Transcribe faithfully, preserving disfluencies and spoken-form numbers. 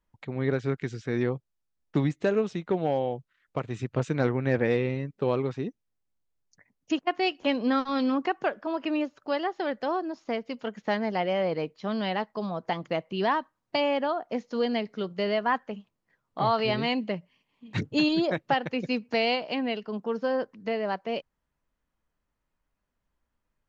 Qué muy gracioso que sucedió. ¿Tuviste algo así como participaste en algún evento o algo así? Fíjate que no, nunca, por- como que mi escuela, sobre todo, no sé si porque estaba en el área de derecho, no era como tan creativa, pero estuve en el club de debate, Ok. obviamente, y participé en el concurso de debate